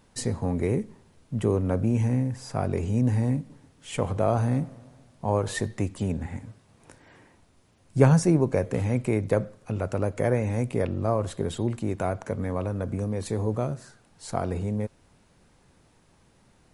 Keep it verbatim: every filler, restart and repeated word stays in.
से होंगे जो नबी हैं, सालेहीन हैं, शुहदा हैं और सिद्दीकीन हैं। यहाँ से ही वो कहते हैं कि जब अल्लाह ताला कह रहे हैं कि अल्लाह और उसके रसूल की इताअत करने वाला नबियों में से होगा, सालेहीन में